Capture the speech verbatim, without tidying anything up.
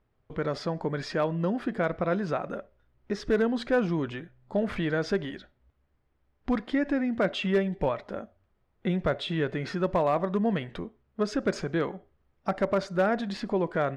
A operação comercial não ficar paralisada. Esperamos que ajude. Confira a seguir. Por que ter empatia importa? Empatia tem sido a palavra do momento. Você percebeu? A capacidade de se colocar